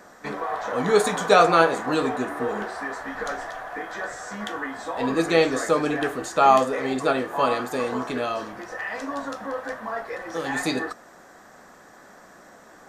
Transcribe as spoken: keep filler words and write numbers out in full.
Oh, U F C two thousand nine is really good for you. And in this game, there's so many different styles. I mean, it's not even funny. I'm saying you can, um, you see the